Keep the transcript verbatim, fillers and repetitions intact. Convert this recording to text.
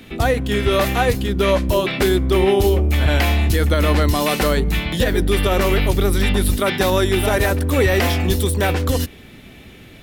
Айкидо, айкидо, от иду. Я здоровый молодой, я веду здоровый образ жизни, с утра делаю зарядку, я яичницу смятку.